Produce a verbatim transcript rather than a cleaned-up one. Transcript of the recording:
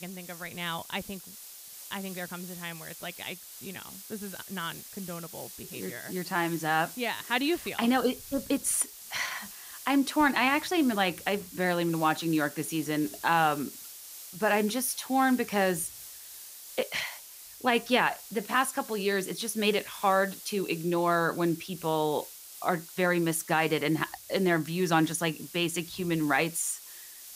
can think of right now. I think I think there comes a time where it's like, I, you know, this is non-condonable behavior. Your, your time's up. Yeah. How do you feel? I know it, it, it's, I'm torn. I actually am like, I've barely been watching New York this season. Um, but I'm just torn because it, like, yeah, the past couple of years, it's just made it hard to ignore when people are very misguided and in, in their views on just like basic human rights